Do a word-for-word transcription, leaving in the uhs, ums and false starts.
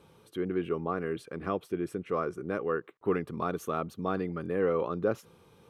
to individual miners and helps to decentralize the network, according to Midas Labs mining Monero on Destiny.